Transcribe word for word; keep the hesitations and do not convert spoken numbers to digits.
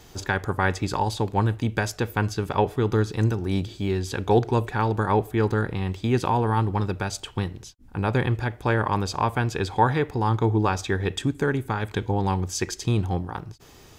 this guy provides. He's also one of the best defensive outfielders in the league. He is a Gold Glove caliber outfielder, and he is all around one of the best Twins. Another impact player on this offense is Jorge Polanco, who last year hit two thirty-five to go along with sixteen home runs.